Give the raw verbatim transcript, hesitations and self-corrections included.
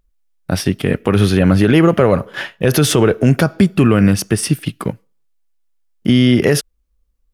Así que por eso se llama así el libro. Pero bueno, esto es sobre un capítulo en específico. Y es